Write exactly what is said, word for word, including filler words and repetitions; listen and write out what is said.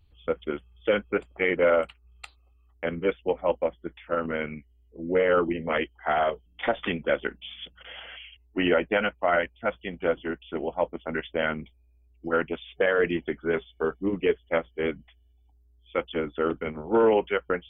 such as census data, and this will help us determine where we might have testing deserts. We identify testing deserts that will help us understand where disparities exist for who gets tested, such as urban-rural differences